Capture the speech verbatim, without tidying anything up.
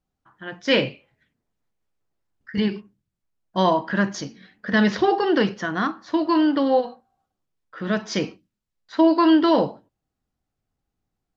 알았지? 그리고, 어, 그렇지. 그 다음에 소금도 있잖아? 소금도, 그렇지. 소금도